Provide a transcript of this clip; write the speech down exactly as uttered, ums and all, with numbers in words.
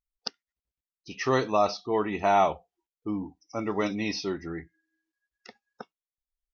Detroit lost Gordie Howe, who underwent knee surgery.